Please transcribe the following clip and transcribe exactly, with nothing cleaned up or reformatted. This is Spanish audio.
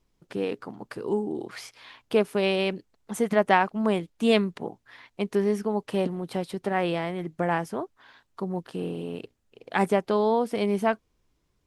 que como que, uff, que fue, se trataba como del tiempo. Entonces como que el muchacho traía en el brazo como que allá todos en esa